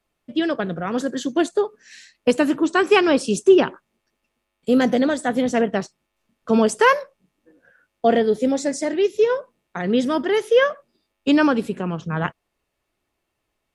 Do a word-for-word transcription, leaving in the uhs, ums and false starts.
veintiuno, cuando aprobamos el presupuesto, esta circunstancia no existía y mantenemos estaciones abiertas como están o reducimos el servicio al mismo precio y no modificamos nada.